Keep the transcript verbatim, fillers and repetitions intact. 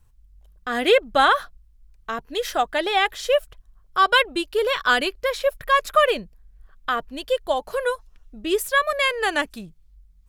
আরে বাঃ! আপনি সকালে এক শিফট আবার বিকেলে আরেকটা শিফট কাজ করেন! আপনি কি কখনও বিশ্রামও নেন না নাকি?